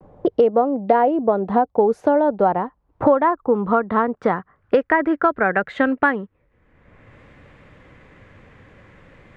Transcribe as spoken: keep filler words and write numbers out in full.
ଏବଂ ଡାଇ ବନ୍ଧା କୌଶଳ ଦ୍ୱାରା ଫୋଡ଼ା କୁମ୍ଭ ଢାଞ୍ଚା ଏକାଧିକ ପ୍ରଡକ୍ସନ ପାଇଁ